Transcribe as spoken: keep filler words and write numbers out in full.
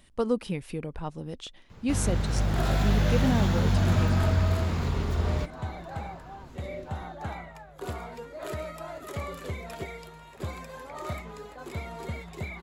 But look here, Fyodor Pavlovich, you said just now that we had given our word to behave.